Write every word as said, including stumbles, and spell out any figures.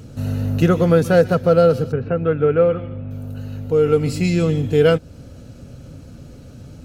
Quiero comenzar estas palabras expresando el dolor por el homicidio de un integrante